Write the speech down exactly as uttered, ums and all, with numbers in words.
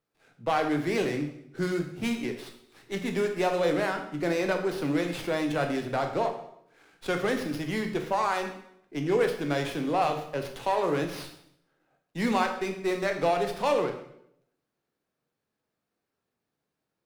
by revealing who he is. If you do it the other way around, you're going to end up with some really strange ideas about God. So for instance, if you define, in your estimation, love as tolerance, you might think then that God is tolerant.